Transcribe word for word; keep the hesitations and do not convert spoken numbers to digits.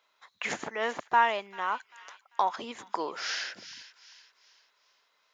du fleuve Paraná en rive gauche.